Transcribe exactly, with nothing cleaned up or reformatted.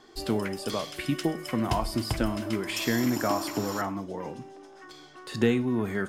stories about people from the Austin Stone who are sharing the gospel around the world. Today we will hear